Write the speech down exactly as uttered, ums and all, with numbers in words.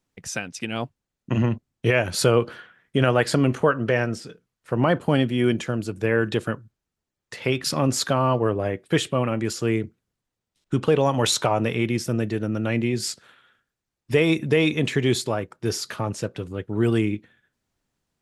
makes sense, you know? Mm-hmm. Yeah. So, you know, like some important bands from my point of view in terms of their different takes on ska were like Fishbone, obviously, who played a lot more ska in the eighties than they did in the nineties. They they introduced like this concept of like really